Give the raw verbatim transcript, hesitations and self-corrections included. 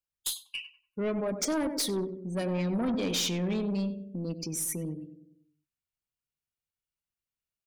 Robo tatu za mia moja ishirini ni tisini.